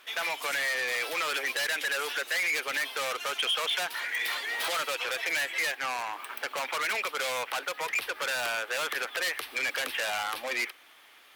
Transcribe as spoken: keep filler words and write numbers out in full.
Estamos con eh, uno de los integrantes de la dupla técnica, con Héctor Tocho Sosa. Bueno, Tocho, recién me decías no estás conforme nunca, pero faltó poquito para llevarse los tres de una cancha muy difícil.